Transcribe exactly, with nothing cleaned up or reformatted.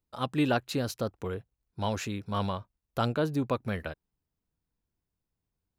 आपलीं लागचीं आसतात पळय, मावशी मामा, तांकांच दिवपाक मेळटात.